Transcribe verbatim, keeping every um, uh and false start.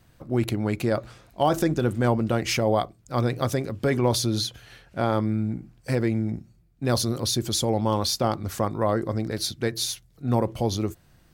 week in, week out. I think that if Melbourne don't show up, I think I think a big loss is um, having Nelson Osifa-Solomona start in the front row. I think that's that's not a positive.